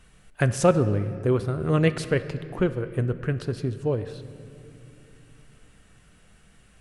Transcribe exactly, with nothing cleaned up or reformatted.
And suddenly there was an unexpected quiver in the princess's voice.